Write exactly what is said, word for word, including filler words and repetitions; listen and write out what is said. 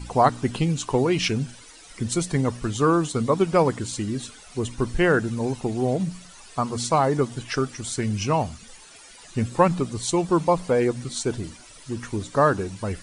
Clock the King's collation, consisting of preserves and other delicacies, was prepared in the little room on the side of the Church of Saint Jean, in front of the silver buffet of the city, which was guarded by